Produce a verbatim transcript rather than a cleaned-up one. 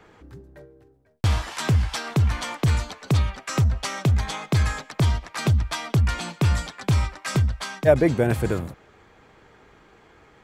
Yeah, a big benefit of